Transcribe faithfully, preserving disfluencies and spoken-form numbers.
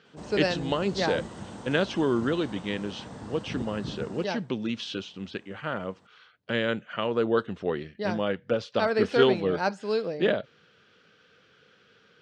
So It's then yeah. mindset, and that's where we really begin is what's your mindset? What's your Yeah. belief systems that you have, and how are they working for you? In Yeah. my best How are they Doctor serving you? Phil word Absolutely. yeah.